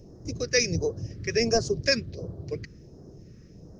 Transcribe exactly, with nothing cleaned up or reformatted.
técnico que tenga sustento, porque